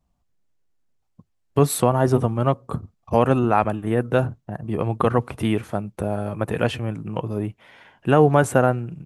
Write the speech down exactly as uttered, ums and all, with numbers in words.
بص، هو انا عايز اطمنك. حوار العمليات ده يعني بيبقى متجرب كتير، فانت ما تقلقش من النقطة دي. لو مثلا